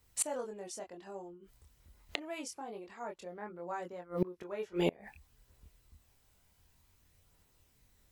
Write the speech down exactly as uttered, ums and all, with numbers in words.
settled in their second home, and Ray's finding it hard to remember why they ever moved away from here.